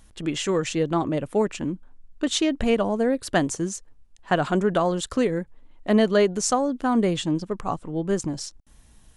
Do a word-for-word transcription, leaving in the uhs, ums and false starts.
To be sure, she had not made a fortune, but she had paid all their expenses, had a hundred dollars clear, and had laid the solid foundations of a profitable business.